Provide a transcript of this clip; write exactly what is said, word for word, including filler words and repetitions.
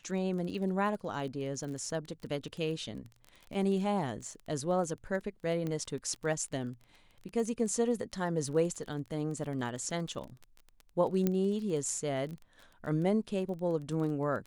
extreme and even radical ideas on the subject of education, and he has, as well as a perfect readiness to express them, because he considers that time is wasted on things that are not essential. What we need, he has said, are men capable of doing work,